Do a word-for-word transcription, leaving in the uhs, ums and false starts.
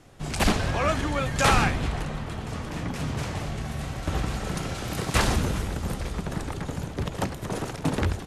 All of you will die!